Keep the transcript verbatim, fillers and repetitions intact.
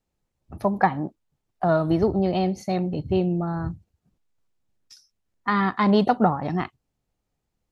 phong cảnh. Ờ, ví dụ như em xem cái phim uh, A, Annie tóc đỏ chẳng hạn.